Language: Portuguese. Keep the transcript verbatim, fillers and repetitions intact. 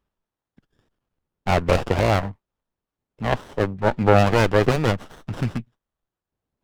Aberto real. Nossa, bom, bom, é bom mesmo.